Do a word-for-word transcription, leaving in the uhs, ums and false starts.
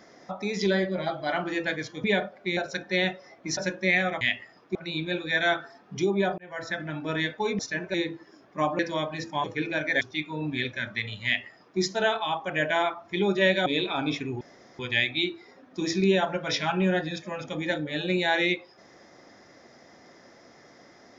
आप तीस जुलाई को रात बारह बजे तक इसको भी आप पे कर सकते हैं, इस सकते हैं और अपनी ईमेल वगैरह जो भी आपने व्हाट्सएप नंबर या कोई स्टैंड का प्रॉब्लम तो आपने इस फॉर्म फिल करके रजिस्ट्री को मेल कर देनी है। तो इस तरह आपका डाटा फिल हो जाएगा, मेल आनी शुरू हो जाएगी। तो इसलिए आपने परेशान नहीं होना जिन स्टूडेंट्स को अभी तक मेल नहीं आ रही।